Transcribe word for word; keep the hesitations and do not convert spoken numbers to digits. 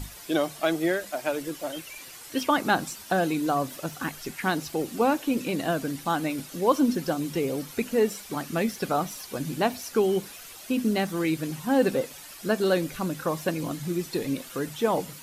you know, I'm here. I had a good time. Despite Matt's early love of active transport, working in urban planning wasn't a done deal because, like most of us, when he left school, he'd never even heard of it, let alone come across anyone who was doing it for a job.